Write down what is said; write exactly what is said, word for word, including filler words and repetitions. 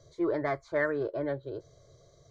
you in that chariot energy.